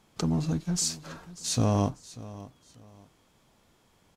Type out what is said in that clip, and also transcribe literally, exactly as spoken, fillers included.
I guess. So